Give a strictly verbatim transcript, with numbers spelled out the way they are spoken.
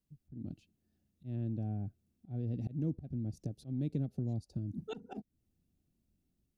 pretty much. And uh, I had, had no pep in my step, so I'm making up for lost time.